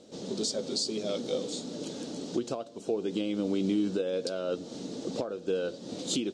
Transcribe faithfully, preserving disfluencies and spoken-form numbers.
We'll just have to see how it goes. We talked before the game, and we knew that uh, part of the key to